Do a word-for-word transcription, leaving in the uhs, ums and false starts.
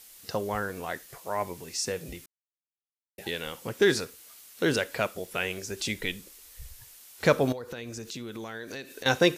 to learn like probably seventy. You know, like there's a there's a couple things that you could, couple more things that you would learn. I think